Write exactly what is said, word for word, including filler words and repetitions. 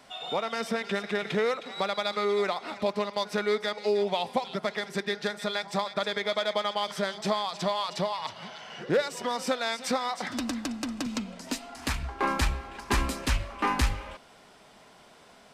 What am I saying? Kill, kill, kill. Madam, madam, mood. For tout le monde, c'est le game over. Fuck the game, c'est une jeune selector. T'as des big bad bonhomme accent. Ta, ta, ta. Yes, my selector.